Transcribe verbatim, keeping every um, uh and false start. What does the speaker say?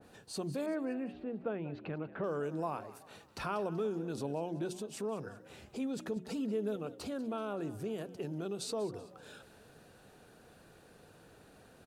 Some very interesting things can occur in life. Tyler Moon is a long-distance runner. He was competing in a ten-mile event in Minnesota.